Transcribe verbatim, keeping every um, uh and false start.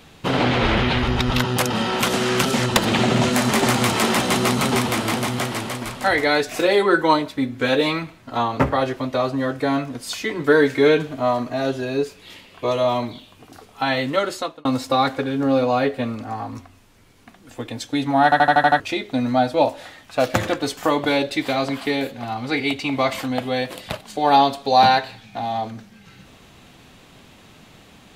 Alright guys, today we're going to be betting um, the Project one thousand yard gun. It's shooting very good um, as is, but um, I noticed something on the stock that I didn't really like, and um, if we can squeeze more cheap, then we might as well. So I picked up this ProBed two thousand kit. Um, it was like eighteen bucks from Midway, four ounce black. Um,